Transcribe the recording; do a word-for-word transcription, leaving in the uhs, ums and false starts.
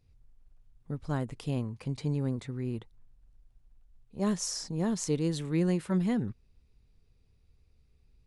replied the king, continuing to read. Yes, yes, it is really from him.